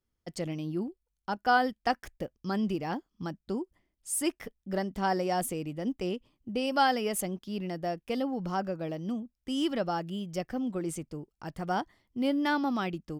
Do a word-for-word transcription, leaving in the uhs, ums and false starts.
ಆಚರಣೆಯು ಅಕಾಲ್ ತಖ್ತ್ ಮಂದಿರ ಮತ್ತು ಸಿಖ್ ಗ್ರಂಥಾಲಯ ಸೇರಿದಂತೆ ದೇವಾಲಯ ಸಂಕೀರ್ಣದ ಕೆಲವು ಭಾಗಗಳನ್ನು ತೀವ್ರವಾಗಿ ಜಖಂಗೊಳಿಸಿತು ಅಥವಾ ನಿರ್ನಾಮ ಮಾಡಿತು.